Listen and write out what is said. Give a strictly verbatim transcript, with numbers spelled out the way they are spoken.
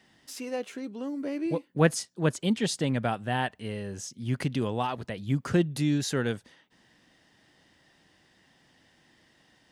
See that tree bloom, baby? What, what's what's interesting about that is you could do a lot with that. You could do sort of